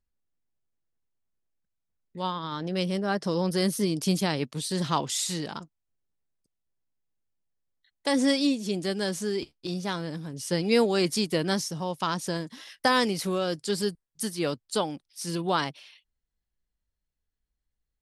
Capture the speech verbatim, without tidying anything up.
哇，你每天都在头痛这件事情，听起来也不是好事啊。但是疫情真的是影响人很深，因为我也记得那时候发生。当然，你除了就是自己有中之外，